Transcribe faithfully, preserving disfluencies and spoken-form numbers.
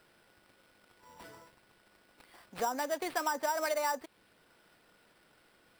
જામનગરથી સમાચાર મળી રહ્યા છે।